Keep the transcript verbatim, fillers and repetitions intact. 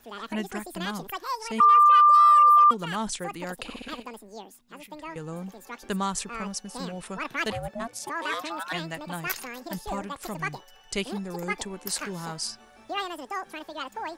and I'd brought them out, saying, "Oh, the master at the arcade. I haven't done this in years. How's this thing go? Be alone." The master promised Mister Morpher that he would not see again that night, and parted from him, taking the road toward the schoolhouse. Here I am as an adult trying to figure out a toy